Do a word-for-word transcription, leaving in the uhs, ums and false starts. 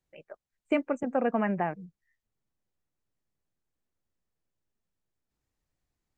cien por ciento recomendable.